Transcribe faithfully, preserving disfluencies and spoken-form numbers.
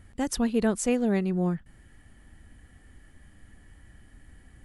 That's why he don't sailor anymore.